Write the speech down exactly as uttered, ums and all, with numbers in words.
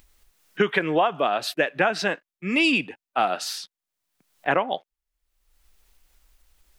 who can love us that doesn't need us at all.